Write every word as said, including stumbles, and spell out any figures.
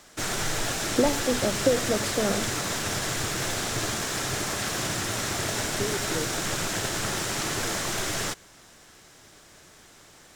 Plastic of reflection.